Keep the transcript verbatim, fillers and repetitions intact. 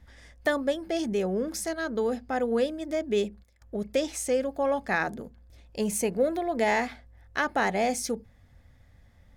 Também perdeu um senador para o M D B, o terceiro colocado. Em segundo lugar, aparece o